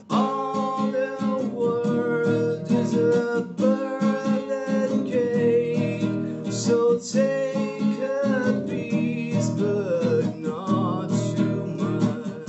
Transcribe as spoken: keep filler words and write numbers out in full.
All the world is a burden cave, so take a piece, but not too much.